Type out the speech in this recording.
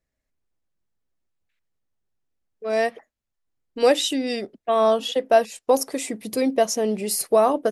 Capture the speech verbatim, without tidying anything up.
Ouais, moi je suis, enfin, je sais pas, je pense que je suis plutôt une personne du soir